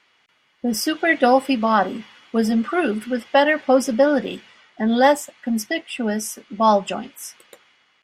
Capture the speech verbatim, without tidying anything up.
The Super Dolphy body was improved with better posability and less conspicuous ball joints.